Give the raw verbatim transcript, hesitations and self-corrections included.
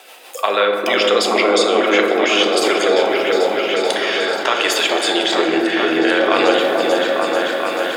Ale już teraz możemy sobie się pokusić na stwierdzenie. Tak, jesteśmy cyniczni.